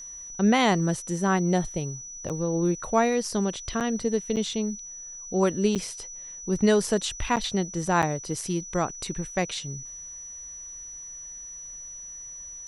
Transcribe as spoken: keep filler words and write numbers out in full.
A man must design nothing that will require so much time to the finishing, or at least with no such passionate desire to see it brought to perfection.